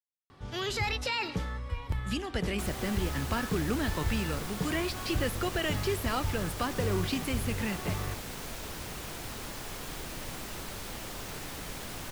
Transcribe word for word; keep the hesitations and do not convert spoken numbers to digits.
Un șoricel! Vino pe trei septembrie în Parcul Lumea Copiilor București și descoperă ce se află în spatele ușiței secrete.